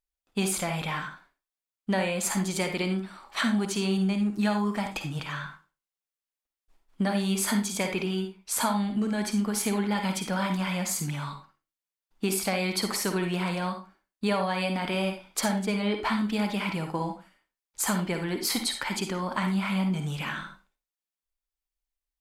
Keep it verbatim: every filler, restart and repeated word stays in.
이스라엘아, 너의 선지자들은 황무지에 있는 여우 같으니라. 너희 선지자들이 성 무너진 곳에 올라가지도 아니하였으며 이스라엘 족속을 위하여 여호와의 날에 전쟁을 방비하게 하려고 성벽을 수축하지도 아니하였느니라.